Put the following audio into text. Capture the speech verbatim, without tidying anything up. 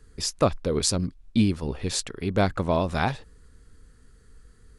I thought there was some evil history back of all that.